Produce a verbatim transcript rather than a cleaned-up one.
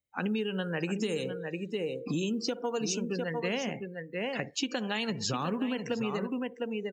అని మీరు నన్ను అడిగితే నన్ను అడిగితే ఏం చెప్పవలసి ఉంటుందంటే ఖచ్చితంగా ఆయన జారుడు మెట్ల మీద మెట్ల మీద